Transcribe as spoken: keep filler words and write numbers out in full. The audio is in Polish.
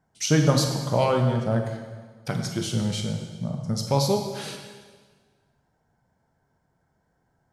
Przyjdą spokojnie, tak? Tak nie spieszymy się na ten sposób.